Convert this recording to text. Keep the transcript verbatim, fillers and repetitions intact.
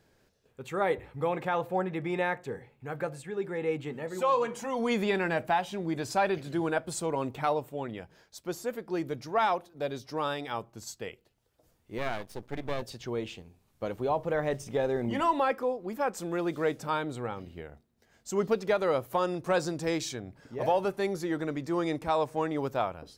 That's right. I'm going to California to be an actor. You know, I've got this really great agent and everyone... So, in true We the Internet fashion, we decided to do an episode on California, specifically the drought that is drying out the state. Yeah, it's a pretty bad situation. But if we all put our heads together and... You know, Michael, we've had some really great times around here. So we put together a fun presentation yeah. of all the things that you're going to be doing in California without us.